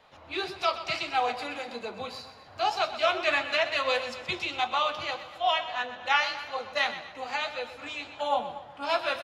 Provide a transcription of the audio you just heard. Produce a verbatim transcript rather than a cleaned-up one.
You stop taking our children to the bush. Those of John Garang that they were speaking about here fought and died for them to have a free home, to have a